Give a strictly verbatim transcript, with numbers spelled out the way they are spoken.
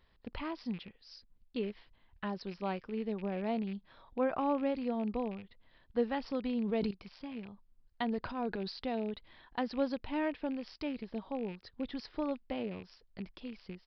The passengers, if, as was likely, there were any, were already on board, the vessel being ready to sail, and the cargo stowed, as was apparent from the state of the hold, which was full of bales and cases.